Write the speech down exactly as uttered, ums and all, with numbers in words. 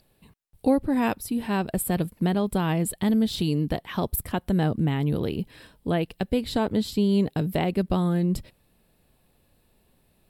Or perhaps you have a set of metal dies and a machine that helps cut them out manually, like a Big Shot machine, a Vagabond.